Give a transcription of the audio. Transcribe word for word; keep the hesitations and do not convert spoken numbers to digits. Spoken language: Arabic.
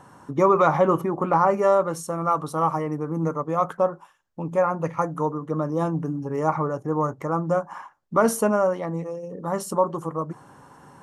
الجو بقى حلو فيه وكل حاجة، بس أنا لا بصراحة يعني بميل للربيع أكتر. وإن كان عندك حاجة هو بيبقى مليان بالرياح والأتربة والكلام ده، بس أنا يعني بحس برضو في الربيع